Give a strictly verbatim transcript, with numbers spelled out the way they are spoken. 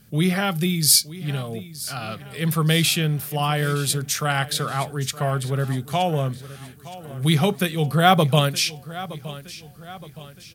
We have these, we you know, these, uh, information flyers or tracks or outreach cards, whatever you call them. We hope that you'll grab a bunch